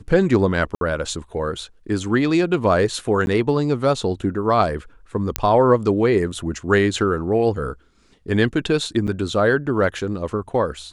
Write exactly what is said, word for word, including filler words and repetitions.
The pendulum apparatus, of course, is really a device for enabling a vessel to derive from the power of the waves which raise her and roll her an impetus in the desired direction of her course.